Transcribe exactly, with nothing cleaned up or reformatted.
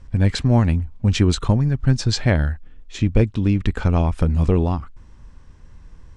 The next morning, when she was combing the prince's hair, she begged leave to cut off another lock.